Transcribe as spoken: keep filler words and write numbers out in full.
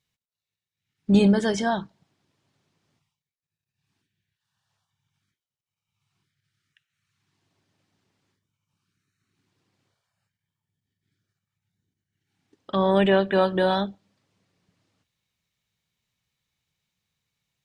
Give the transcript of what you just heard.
Nhìn bao giờ chưa? Ồ, được, được, được.